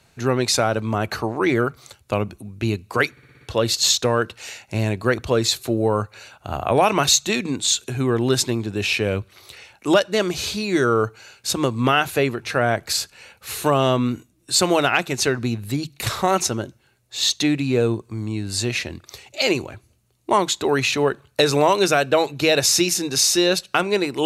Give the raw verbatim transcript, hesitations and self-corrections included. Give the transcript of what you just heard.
drumming side of my career. Thought it would be a great place to start and a great place for uh, a lot of my students who are listening to this show. Let them hear some of my favorite tracks from someone I consider to be the consummate studio musician. Anyway, long story short, as long as I don't get a cease and desist, I'm going to